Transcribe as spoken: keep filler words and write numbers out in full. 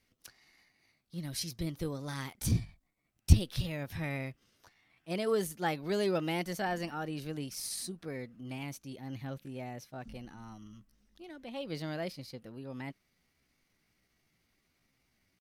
you know, she's been through a lot. Take care of her. And it was, like, really romanticizing all these really super nasty, unhealthy-ass fucking, um, you know, behaviors in relationship that we romant-